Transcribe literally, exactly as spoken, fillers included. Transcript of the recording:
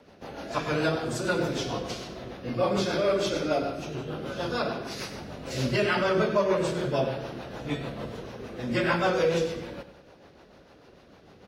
صح وصلنا الاشهار الباب مش شغال ولا مش شغال؟ شغال. الدين عمال بيكبر ولا مش بيكبر؟ الدين عمال ايش؟